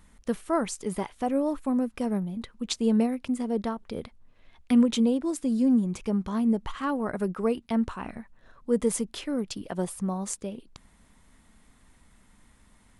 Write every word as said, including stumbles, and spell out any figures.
The first is that federal form of government which the Americans have adopted, and which enables the Union to combine the power of a great empire with the security of a small state.